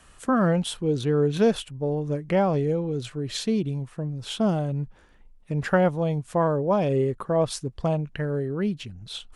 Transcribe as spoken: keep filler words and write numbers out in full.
inference was irresistible that Gallia was receding from the Sun and traveling far away across the planetary regions.